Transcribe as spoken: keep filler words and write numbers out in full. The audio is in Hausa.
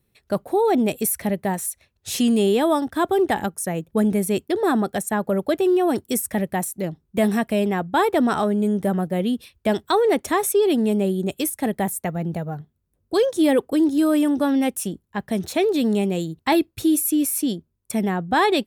ga kowanne iskar gas shine yawan carbon dioxide wanda zai ɗumama ƙasa gwargwadon yawan iskar gas ɗin. Don haka yana ba da ma'aunin gama gari don auna tasirin yanayi na iskar gas daban-daban. Ƙungiyar ƙungiyoyin gwamnati akan canjin yanayi I P C C tana ba da